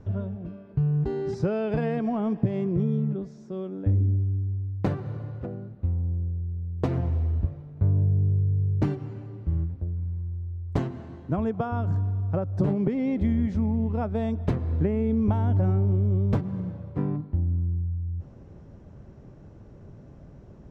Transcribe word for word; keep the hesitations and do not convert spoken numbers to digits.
serait moins pénible au soleil. Dans les bars, à la tombée du jour, avec les marins.